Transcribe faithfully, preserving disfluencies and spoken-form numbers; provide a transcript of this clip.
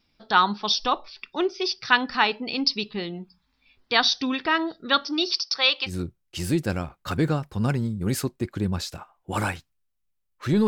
Darm verstopft und sich Krankheiten entwickeln. Der Stuhlgang wird nicht träge.気づいたら壁が隣に寄り添ってくれました。笑い。冬の